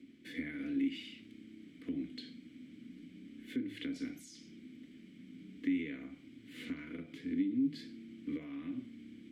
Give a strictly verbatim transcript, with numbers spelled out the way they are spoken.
Gefährlich. Punkt. Fünfter Satz. Der Fahrtwind war